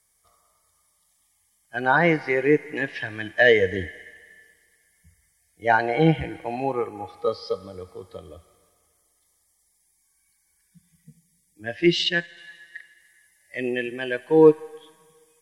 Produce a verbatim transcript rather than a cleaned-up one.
أنا عايز يا ريت نفهم الآية دي، يعني إيه الأمور المختصة بملكوت الله؟ ما فيش شك إن الملكوت